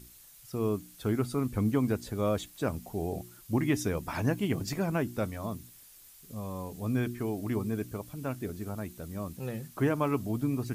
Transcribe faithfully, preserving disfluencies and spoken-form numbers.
그래서 저희로서는 변경 자체가 쉽지 않고 모르겠어요. 만약에 여지가 하나 있다면 어, 원내대표 우리 원내대표가 판단할 때 여지가 하나 있다면 네. 그야말로 모든 것을